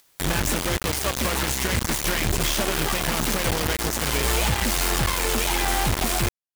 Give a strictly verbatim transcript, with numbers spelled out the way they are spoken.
Massive reckless, stop motion, strength to strength. Just shut it to think how incredible the reckless is going to be.